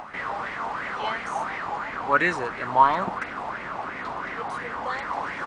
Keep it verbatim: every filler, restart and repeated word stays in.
Yes. What is it? A mall?